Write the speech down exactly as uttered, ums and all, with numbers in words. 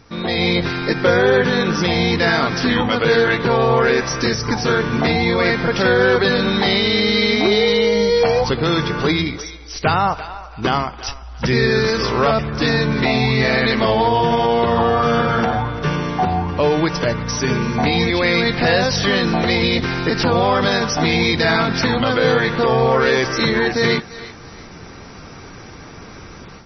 Me, it burdens me down to my very core. It's disconcerting me, you ain't perturbing me. So could you please stop not disrupting me anymore? Oh, it's vexing me, you ain't pestering me. It torments me down to my very core. It's irritating.